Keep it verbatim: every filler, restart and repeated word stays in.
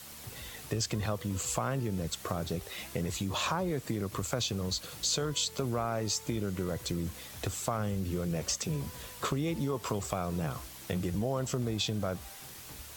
This can help you find your next project, and if you hire theater professionals, search the Rise Theater directory to find your next team. Create your profile now and get more information by